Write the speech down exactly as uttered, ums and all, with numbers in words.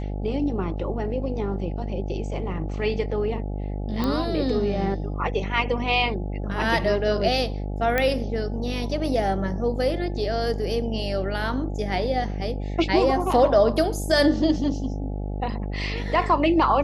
Nếu như mà chủ quen biết với nhau thì có thể chị sẽ làm free cho tôi á. Đó, để tôi, à, tôi hỏi chị hai tôi hen, để tôi hỏi À chị hai được được tôi. Ê, free thì được nha, chứ bây giờ mà thu phí đó chị ơi, tụi em nghèo lắm. Chị hãy hãy hãy phổ độ chúng sinh. Chắc không đến nỗi